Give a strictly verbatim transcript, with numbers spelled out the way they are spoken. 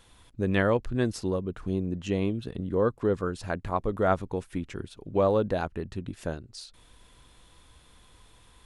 The narrow peninsula between the James and York Rivers had topographical features well adapted to defense.